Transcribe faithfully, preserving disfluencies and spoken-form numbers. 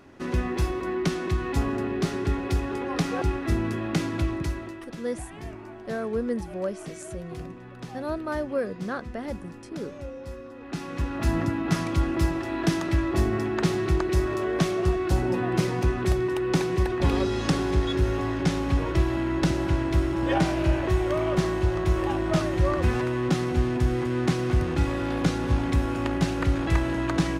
But listen, there are women's voices singing, and on my word, not badly too.